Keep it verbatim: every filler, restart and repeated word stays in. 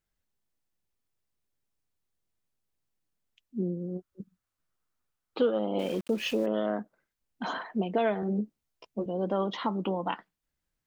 嗯，对，就是啊每个人我觉得都差不多吧。